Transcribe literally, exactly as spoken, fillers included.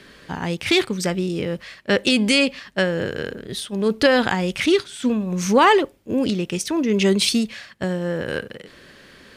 à écrire, que vous avez euh, euh, aidé euh, son auteur à écrire, Sous mon voile, où il est question d'une jeune fille euh,